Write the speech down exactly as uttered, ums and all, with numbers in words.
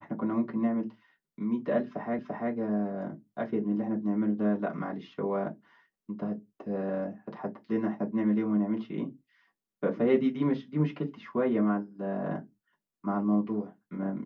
احنا كنا ممكن نعمل مئة ألف حاجة في حاجة أفيد من اللي احنا بنعمله ده. لا معلش، هو انت هت هتحدد لنا احنا بنعمل ايه وما نعملش ايه. ف- فهي دي دي مش دي مشكلتي شوية مع ال- مع الموضوع. ما